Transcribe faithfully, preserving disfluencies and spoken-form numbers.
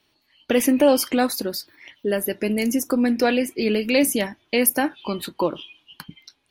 Presenta dos claustros, las dependencias conventuales y la iglesia, esta con su coro.